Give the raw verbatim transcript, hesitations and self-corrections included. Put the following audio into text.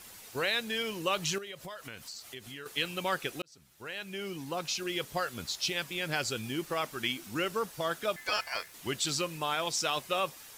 Brand new luxury apartments. If you're in the market, listen. Brand new luxury apartments. Champion has a new property, River Park of, which is a mile south of